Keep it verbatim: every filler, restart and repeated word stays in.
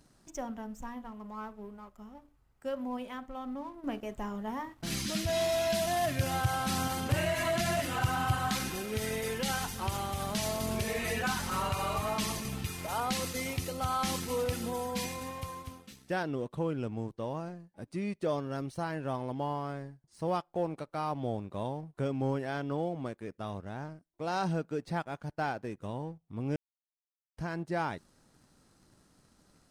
chọn làm sai rằng là mọi vụ nó có cơ môi áp lo nốt mấy cái tàu đó cha nụ khôi là mù tối chứ chọn làm sai rằng là mọi xóa con ca cao mồn có cơ môi áp nốt mấy cái tàu đó lá hơi cứ chắc ác tạ thì có mà người than chạy